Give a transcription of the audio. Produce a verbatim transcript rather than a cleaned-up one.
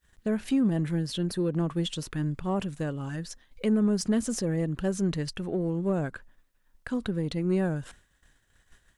There are few men, for instance, who would not wish to spend part of their lives in the most necessary and pleasantest of all work, cultivating the earth.